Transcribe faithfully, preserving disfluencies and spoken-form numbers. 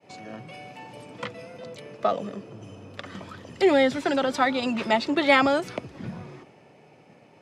Follow him. Anyways, we're gonna go to Target and get matching pajamas.